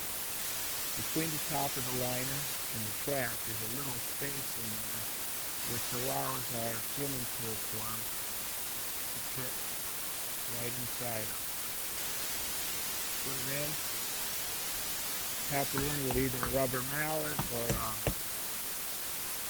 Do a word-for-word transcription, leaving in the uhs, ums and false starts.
Between the top of the liner and the track, there's a little space in there which allows our swimming pool form to fit right inside it. Put it in, tap it in with either a rubber mallet or a